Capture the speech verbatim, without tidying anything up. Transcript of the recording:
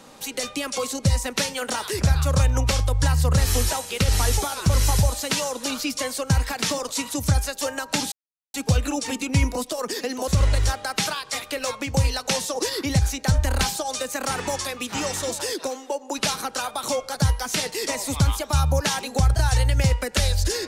del tiempo y su desempeño en rap. Cachorro en un corto plazo, resultado quiere palpar. Por favor, señor, no insiste en sonar hardcore. Si su frase suena cursi, cual grupo y de un impostor. El motor de cada track es que lo vivo y la gozo. Y la excitante razón de cerrar boca envidiosos. Con bombo y caja trabajo cada cassette. Es sustancia para volar y guardar en eme pe tres.